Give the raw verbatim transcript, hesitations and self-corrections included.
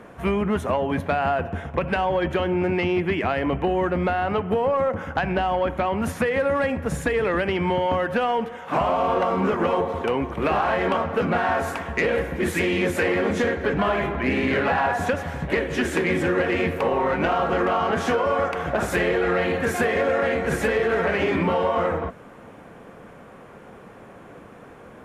Food was always bad, but now I joined the Navy, I am aboard a man of war, and now I found the sailor ain't the sailor anymore. Don't haul on the rope, don't climb up the mast. If you see a sailing ship, it might be your last. Just get your civvies ready for another on ashore. A sailor ain't the sailor, ain't the sailor anymore.